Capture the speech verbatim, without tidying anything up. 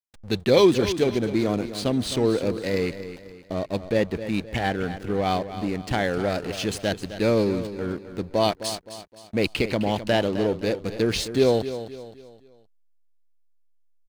the does are still going to be on some sort of a uh, a bed to feed pattern throughout the entire rut. It's just that the does or the bucks may kick them off that a little bit, but they're still